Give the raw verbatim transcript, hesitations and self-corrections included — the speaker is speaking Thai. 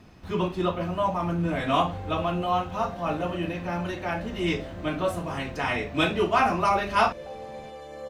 คือบางทีเราไปข้างนอกมามันเหนื่อยเนาะเรามานอนพักผ่อนแล้วมาอยู่ในการบริการที่ดีมันก็สบายใจเหมือนอยู่บ้านของเราเลยครับ